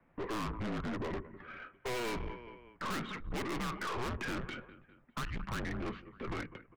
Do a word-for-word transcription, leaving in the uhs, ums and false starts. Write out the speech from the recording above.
or interview about it. Uh, Chris, what other content are you bringing us tonight?